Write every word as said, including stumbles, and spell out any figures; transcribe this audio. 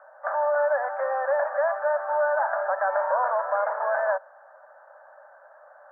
Puede querer que se pueda, sácalo todo para afuera.